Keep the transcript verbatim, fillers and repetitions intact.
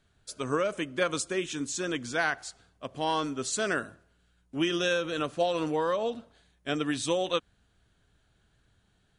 the horrific devastation sin exacts upon the sinner. We live in a fallen world, and the result of